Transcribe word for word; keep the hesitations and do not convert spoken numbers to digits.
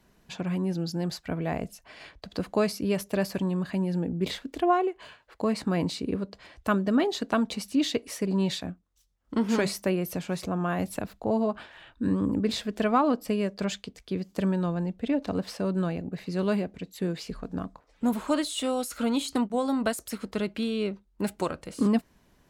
наш організм з ним справляється. Тобто в когось є стресорні механізми більш витривалі, в когось менші. І от там, де менше, там частіше і сильніше. Угу. Щось стається, щось ламається. В кого більш витривало, це є трошки такий відтермінований період, але все одно якби фізіологія працює у всіх однаково. Ну, виходить, що з хронічним болем без психотерапії не впоратись? Не